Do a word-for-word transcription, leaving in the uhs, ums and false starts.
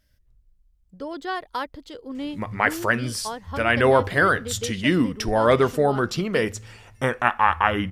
My friends that I know are parents, to you, to our other former teammates, and I, I,